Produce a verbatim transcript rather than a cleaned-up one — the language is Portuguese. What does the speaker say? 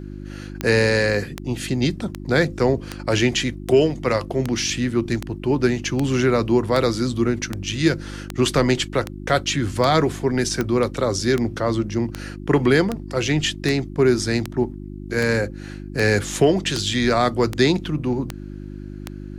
é infinita, né? Então a gente compra combustível o tempo todo, a gente usa o gerador várias vezes durante o dia, justamente para cativar o fornecedor a trazer no caso de um problema. A gente tem, por exemplo, é, é, fontes de água dentro do